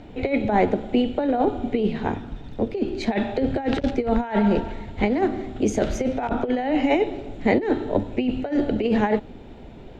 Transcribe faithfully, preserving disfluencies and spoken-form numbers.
by the people of Bihar. Okay okay, Chhath का जो त्योहार है है ना, ये सबसे पॉपुलर है है ना, और पीपल बिहार